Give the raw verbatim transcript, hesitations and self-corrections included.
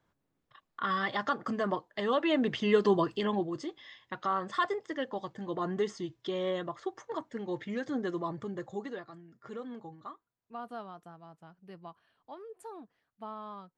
아, 약간 근데 막 에어비앤비 빌려도 막 이런 거 뭐지? 약간 사진 찍을 거 같은 거 만들 수 있게 막 소품 같은 거 빌려주는 데도 많던데 거기도 약간 그런 건가? 맞아, 맞아, 맞아. 근데 막 엄청 막